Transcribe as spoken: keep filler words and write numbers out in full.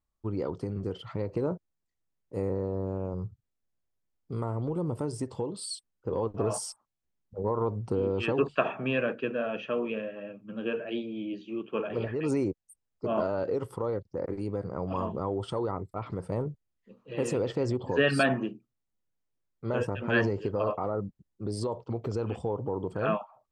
كوري او تندر حاجه كده. آه، معموله ما فيهاش زيت خالص، تبقى واخده اه، بس مجرد آه، يا دوب شوي تحميرة كده شوية من غير أي زيوت ولا من أي غير حاجة. زيت. اه. تبقى اير فراير تقريبا او مع اه. او شوي على الفحم، فاهم؟ بحيث ما إيه، يبقاش فيها زيوت زي خالص. المندي. طريقة مثلا حاجه زي المندي، كده اه اه. على بالظبط، ممكن زي البخار برضو، فاهم؟ اه.